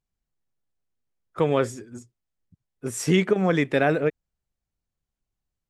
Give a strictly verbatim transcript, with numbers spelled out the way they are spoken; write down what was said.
Como, es- sí, como literal.